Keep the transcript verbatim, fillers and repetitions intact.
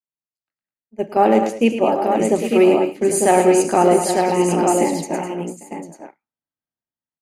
The College Depot is a free, full-service college planning center.